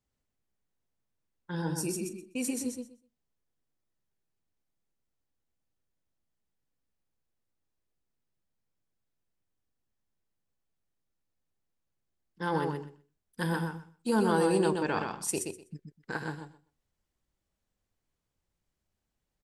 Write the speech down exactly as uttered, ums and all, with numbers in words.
Ajá, sí, sí, sí, sí, sí, sí, sí. Ah, bueno. Ajá. Yo no adivino, pero sí. Ajá.